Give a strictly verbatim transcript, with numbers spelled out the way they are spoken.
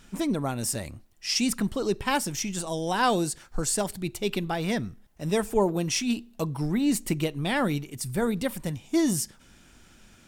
The thing that Ron is saying. She's completely passive. She just allows herself to be taken by him. And therefore, when she agrees to get married, it's very different than his